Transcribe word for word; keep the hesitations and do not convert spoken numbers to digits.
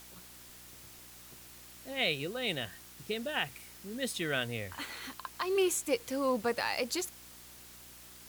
Hey, Elena, you came back. We missed you around here. I missed it too, but I just